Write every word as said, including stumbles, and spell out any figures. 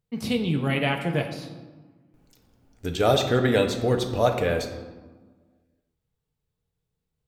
Continue right after this. The Josh Kirby on Sports podcast.